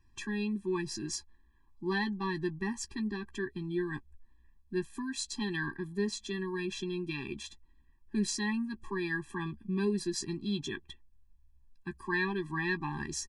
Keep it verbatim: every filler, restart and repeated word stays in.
trained voices, led by the best conductor in Europe, the first tenor of this generation engaged, who sang the prayer from Moses in Egypt. A crowd of rabbis,